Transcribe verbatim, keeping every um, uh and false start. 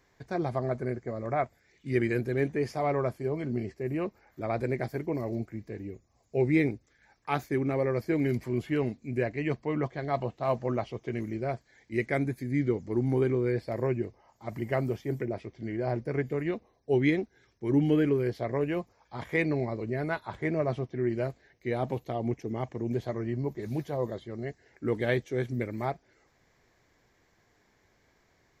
estas las van a tener que valorar. Y evidentemente esa valoración el Ministerio la va a tener que hacer con algún criterio. O bien hace una valoración en función de aquellos pueblos que han apostado por la sostenibilidad y que han decidido por un modelo de desarrollo aplicando siempre la sostenibilidad al territorio, o bien por un modelo de desarrollo ajeno a Doñana, ajeno a la sostenibilidad, que ha apostado mucho más por un desarrollismo que en muchas ocasiones lo que ha hecho es mermar